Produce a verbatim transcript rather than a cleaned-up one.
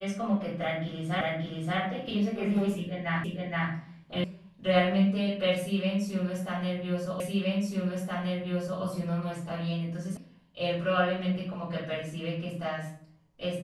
es como que tranquilizar, tranquilizarte, que yo sé que es difícil en la, en la, eh, realmente perciben si uno está nervioso, perciben si uno está nervioso o si uno no está bien. Entonces, él probablemente como que percibe que estás,